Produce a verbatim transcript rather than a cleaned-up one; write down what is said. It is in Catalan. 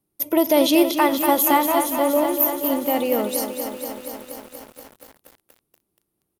És protegit en façanes, volums interiors.